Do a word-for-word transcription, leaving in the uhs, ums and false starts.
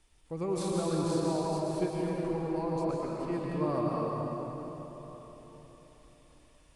For those smelling salts fit your coat lawns like a kid glove.